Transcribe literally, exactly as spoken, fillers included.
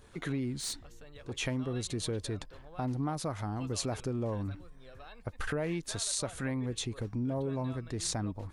degrees, the chamber was deserted, and Mazarin was left alone, a prey to suffering which he could no longer dissemble.